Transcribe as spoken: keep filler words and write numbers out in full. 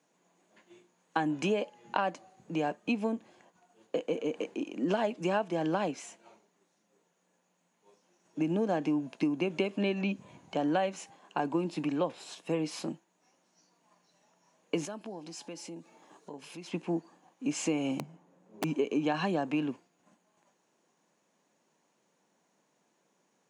and they had they have even uh, uh, uh, life. They have their lives. They know that they they will definitely their lives are going to be lost very soon. Example of this person, of these people, is uh, Yahaya Bello.